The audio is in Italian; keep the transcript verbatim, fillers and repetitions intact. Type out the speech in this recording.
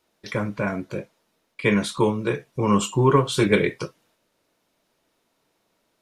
Il cantante, che nasconde un oscuro segreto.